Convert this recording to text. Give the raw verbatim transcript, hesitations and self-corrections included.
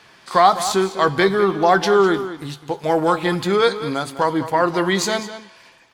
crops are bigger, larger, he's put more work into it, and that's probably part of the reason.